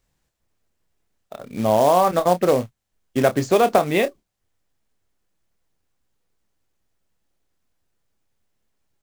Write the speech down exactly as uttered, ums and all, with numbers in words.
No, no, pero. ¿Y la pistola también?